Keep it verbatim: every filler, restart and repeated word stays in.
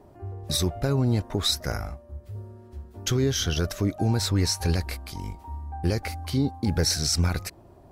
zupełnie pusta. Czujesz, że twój umysł jest lekki, lekki i bez zmartwień.